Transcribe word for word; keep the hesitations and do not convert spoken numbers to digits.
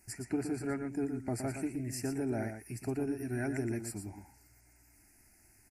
La escritura es realmente el pasaje inicial de la historia real del Éxodo.